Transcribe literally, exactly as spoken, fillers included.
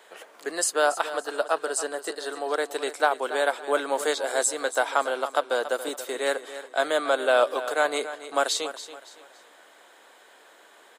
بالنسبة أحمد لأبرز النتائج المباريات اللي تلعبوا البارح والمفاجأة هزيمة حامل اللقب دافيد فيرير أمام الأوكراني مارشينكو.